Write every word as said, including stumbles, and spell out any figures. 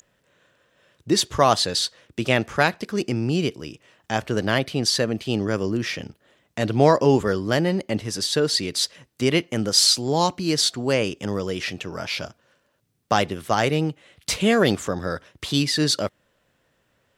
This process began practically immediately after the nineteen seventeen revolution, and moreover, Lenin and his associates did it in the sloppiest way in relation to Russia, by dividing, tearing from her pieces of